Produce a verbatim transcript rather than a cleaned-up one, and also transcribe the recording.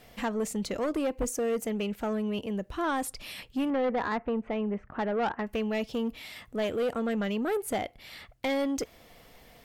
have listened to all the episodes and been following me in the past, you know that I've been saying this quite a lot. I've been working lately on my money mindset, and